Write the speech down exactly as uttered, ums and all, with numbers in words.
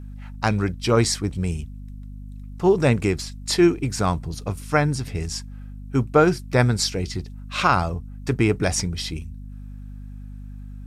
and rejoice with me." Paul then gives two examples of friends of his who both demonstrated how to be a blessing machine.